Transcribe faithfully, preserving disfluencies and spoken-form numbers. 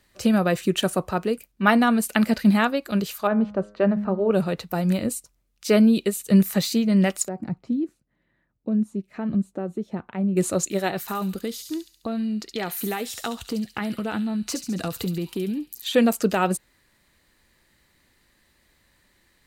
Thema bei Future for Public. Mein Name ist Ann-Kathrin Herwig und ich freue mich, dass Jennifer Rode heute bei mir ist. Jenny ist in verschiedenen Netzwerken aktiv und sie kann uns da sicher einiges aus ihrer Erfahrung berichten und ja, vielleicht auch den ein oder anderen Tipp mit auf den Weg geben. Schön, dass du da bist.